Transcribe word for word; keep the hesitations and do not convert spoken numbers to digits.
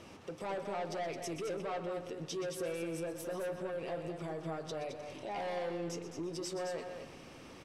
the Pride Project to get involved with G S As. That's the whole point of the Pride Project. Yeah. And we just want